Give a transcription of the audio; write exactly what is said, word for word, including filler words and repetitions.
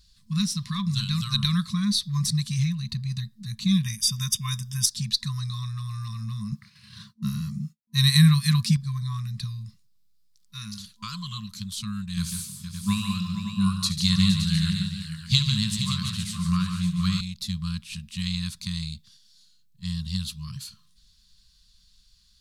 Well, that's the problem. The, don- the donor class wants Nikki Haley to be their, their candidate, so that's why the, this keeps going on and on and on and on. Um, and, it, and it'll it'll keep going on until. Uh, I'm a little concerned if, if Ron were to get in there. Him and his wife just remind me way too much of J F K and his wife.